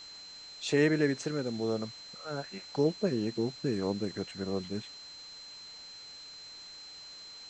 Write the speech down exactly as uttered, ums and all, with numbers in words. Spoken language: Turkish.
Şeyi bile bitirmedim bu dönem. Ha, Gold da iyi. Gold da iyi. O da kötü bir rol değil.